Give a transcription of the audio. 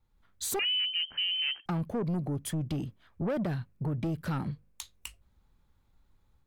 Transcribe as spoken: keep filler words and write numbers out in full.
So and cold no go too dey, weather go dey calm.